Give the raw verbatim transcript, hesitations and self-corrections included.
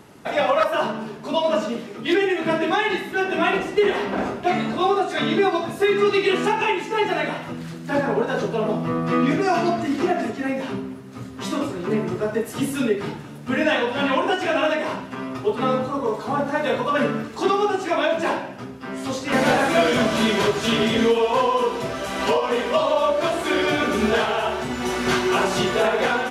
いや、俺はさ、子供たちに夢に向かって前に進めって毎日言ってるよ。だって子供たちが夢を持って成長できる社会にしたいんじゃないか。だから俺たち大人も夢を持って生きなきゃいけないんだ。一つの夢に向かって突き進んでいくぶれない大人に俺たちがならなきゃ、大人のコロコロ変わりたいという言葉に子供たちが迷っちゃう。そしてやがて気持ちを掘り起こすんだ。明日が